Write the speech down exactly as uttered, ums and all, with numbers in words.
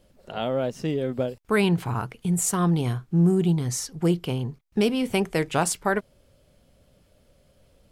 All right, see you, everybody. Brain fog, insomnia, moodiness, weight gain. Maybe you think they're just part of